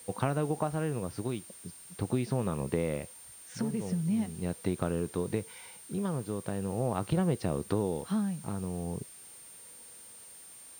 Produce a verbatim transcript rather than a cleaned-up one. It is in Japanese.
体を動かされるのがすごい得意そうなので、そうですよね、どんどんやっていかれると、で今の状態のを諦めちゃうと、はい、あの